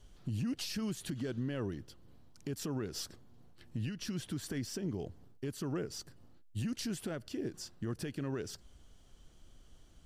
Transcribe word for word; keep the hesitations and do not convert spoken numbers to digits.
You choose to get married, it's a risk. You choose to stay single, it's a risk. You choose to have kids, you're taking a risk.